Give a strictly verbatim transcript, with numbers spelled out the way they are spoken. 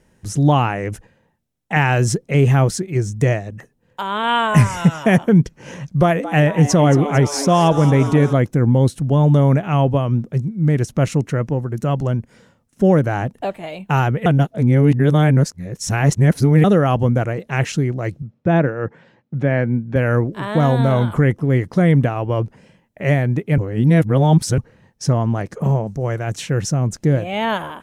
live as A House is Dead. Ah. and but uh, and so I, I saw when they did like their most well-known album. I made a special trip over to Dublin for that. Okay. Um, and you know, another album that I actually like better than their ah. well-known, critically acclaimed album, and you know, so I'm like, oh boy, that sure sounds good. Yeah.